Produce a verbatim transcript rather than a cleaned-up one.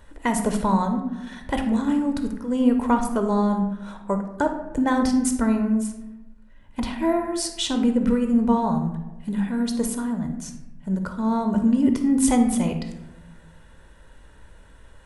as the fawn that wild with glee across the lawn or up the mountain springs. And hers shall be the breathing balm, and hers the silence and the calm of mute insensate.